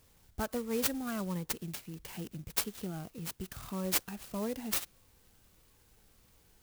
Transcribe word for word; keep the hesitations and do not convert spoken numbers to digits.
But the reason why I wanted to interview Kate in particular is because I followed her